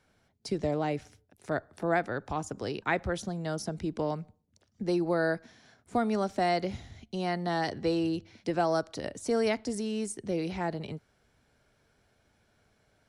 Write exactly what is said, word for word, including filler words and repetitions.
to their life for forever, possibly. I personally know some people, they were formula fed and uh, they developed uh, celiac disease. They had an in-